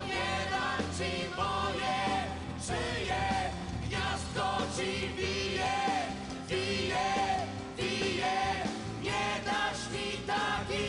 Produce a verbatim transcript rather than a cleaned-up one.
Nie dam ci moje, żyje, gniazdko ci wije, wije, wije. Nie dasz mi taki